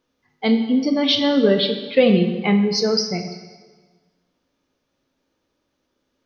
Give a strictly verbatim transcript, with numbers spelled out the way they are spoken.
an international worship training and resource center.